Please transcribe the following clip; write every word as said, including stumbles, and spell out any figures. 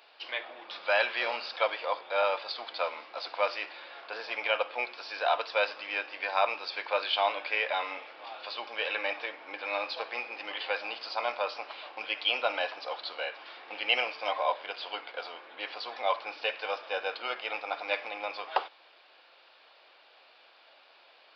nicht mehr gut. Weil wir uns, glaube ich, auch äh, versucht haben. Also quasi, das ist eben genau der Punkt, dass diese Arbeitsweise, die wir, die wir haben, dass wir quasi schauen, okay, ähm, versuchen wir Elemente miteinander zu verbinden, die möglicherweise nicht zusammenpassen, und wir gehen dann meistens auch zu weit. Und wir nehmen uns dann auch, auch wieder zurück. Also wir versuchen auch den Step, der, was, der, der drüber geht, und danach merkt man irgendwann so,